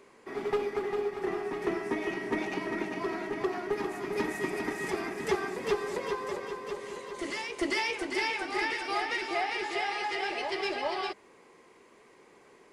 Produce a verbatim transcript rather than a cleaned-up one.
Today, today, today, my parents go on vacation, and I get to be home.